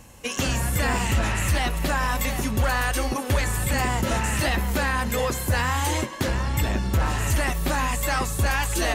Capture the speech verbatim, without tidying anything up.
The east side, slap five if you ride on the west side. Slap five north side, slap five south side, slap